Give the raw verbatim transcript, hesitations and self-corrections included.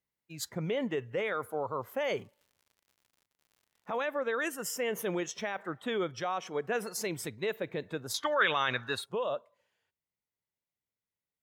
She's commended there for her faith. However, there is a sense in which chapter two of Joshua doesn't seem significant to the storyline of this book.